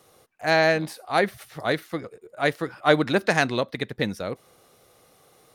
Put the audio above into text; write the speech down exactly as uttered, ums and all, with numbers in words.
And I f I for I for I would lift the handle up to get the pins out